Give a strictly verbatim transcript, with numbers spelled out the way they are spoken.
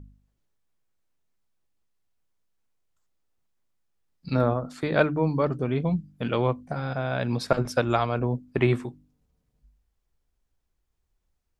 آه، في ألبوم برضو ليهم اللي هو بتاع المسلسل اللي عملوه ريفو.